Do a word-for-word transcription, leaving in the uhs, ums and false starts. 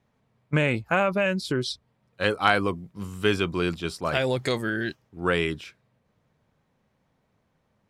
may have answers. And I look visibly just like... I look over... Rage.